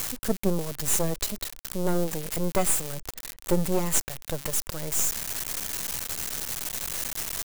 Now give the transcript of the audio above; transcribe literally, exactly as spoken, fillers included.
Who could be more deserted, lonely, and desolate than the aspect of this place?